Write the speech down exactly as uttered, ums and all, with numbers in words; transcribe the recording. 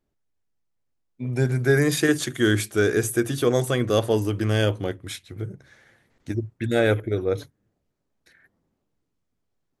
Dedi, dediğin şey çıkıyor işte. Estetik olan sanki daha fazla bina yapmakmış gibi. Gidip bina yapıyorlar.